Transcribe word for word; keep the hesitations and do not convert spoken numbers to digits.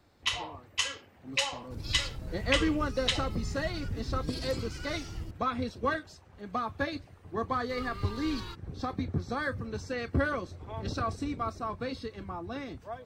And everyone that shall be saved and shall be able to escape by his works and by faith whereby ye have believed shall be preserved from the said perils and shall see my salvation in my land.